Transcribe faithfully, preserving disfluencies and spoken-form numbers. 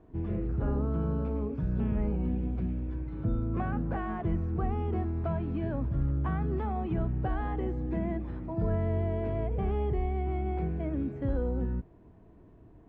Get close to me. My body's waiting for you. I know your body's been waiting too.